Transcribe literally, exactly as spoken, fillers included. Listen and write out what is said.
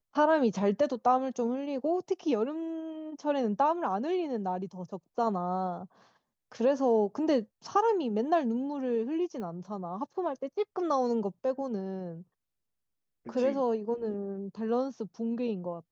사람이 잘 때도 땀을 좀 흘리고 특히 여름철에는 땀을 안 흘리는 날이 더 적잖아. 그래서 근데 사람이 맨날 눈물을 흘리진 않잖아. 하품할 때 찔끔 나오는 것 빼고는. 그치. 그래서 이거는 밸런스 붕괴인 것 같아.